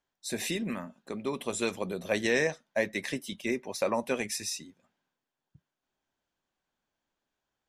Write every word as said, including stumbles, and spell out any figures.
Ce film, comme d'autres œuvres de Dreyer, a été critiqué pour sa lenteur excessive.